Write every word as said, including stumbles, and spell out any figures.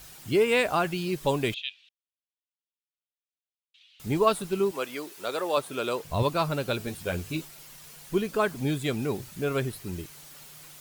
AARDE foundation నివాసితులు మరియు నగరవాసులలో అవగాహన కల్పించడానికి పులికాట్ మ్యూజియంను నిర్వహిస్తుంది.